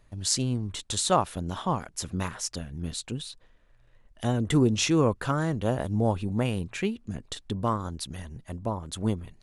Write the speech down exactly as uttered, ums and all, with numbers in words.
seemed to soften the hearts of master and mistress, and to ensure kinder and more humane treatment to bondsmen and bondswomen.